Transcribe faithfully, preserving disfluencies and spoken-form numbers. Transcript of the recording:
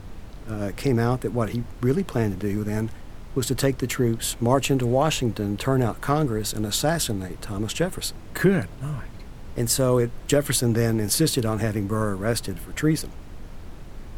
uh, it came out that what he really planned to do then was to take the troops, march into Washington, turn out Congress, and assassinate Thomas Jefferson. Good night. And so it, Jefferson then insisted on having Burr arrested for treason.